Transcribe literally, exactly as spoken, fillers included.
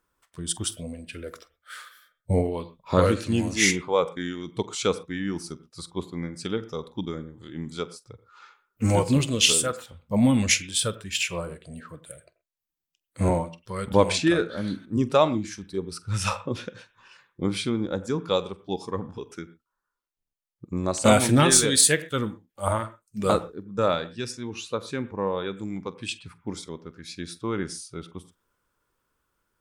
по искусственному интеллекту. Вот. А ведь нигде нехватка, и только сейчас появился этот искусственный интеллект, а откуда они, им взяться-то? Вот, нужно шестьдесят, по-моему, шестьдесят тысяч человек не хватает. Вот, вообще, так. Они не там ищут, я бы сказал. Вообще, отдел кадров плохо работает. На самом а, финансовый деле, сектор, ага, да. А, да, если уж совсем про, я думаю, подписчики в курсе вот этой всей истории с искусством.